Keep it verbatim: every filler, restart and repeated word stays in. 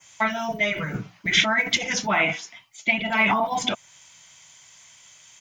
Jawaharlal Nehru, referring to his wife, stated, "I almost